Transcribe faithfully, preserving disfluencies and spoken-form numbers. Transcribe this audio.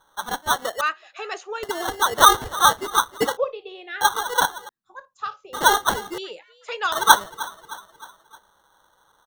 บอกว่าให้มาช่วยดูหน่อยจะพูดดีๆนะเขาก็ช็อกสิพี่ใช่น้อง